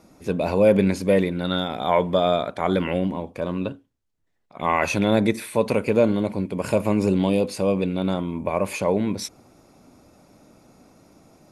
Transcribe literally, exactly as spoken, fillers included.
تبقى هواية بالنسبة لي ان انا اقعد بقى اتعلم عوم او الكلام ده. عشان انا جيت في فترة كده ان انا كنت بخاف انزل مية بسبب ان انا ما بعرفش اعوم بس.